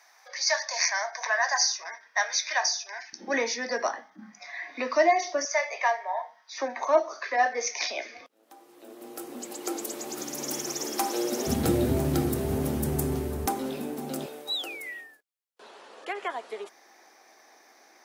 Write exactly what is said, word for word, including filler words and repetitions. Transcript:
Plusieurs terrains pour la natation, la musculation ou les jeux de balle. Le collège possède également son propre club d'escrime. Quelle caractéristique